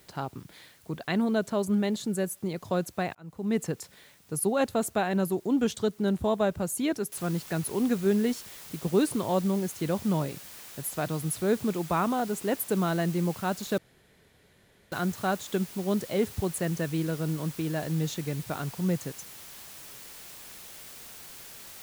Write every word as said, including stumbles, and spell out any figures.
haben. Gut hunderttausend Menschen setzten ihr Kreuz bei Uncommitted. Dass so etwas bei einer so unbestrittenen Vorwahl passiert, ist zwar nicht ganz ungewöhnlich, die Größenordnung ist jedoch neu. Als zweitausendzwölf mit Obama das letzte Mal ein demokratischer antrat, stimmten rund elf Prozent der Wählerinnen und Wähler in Michigan für Uncommitted.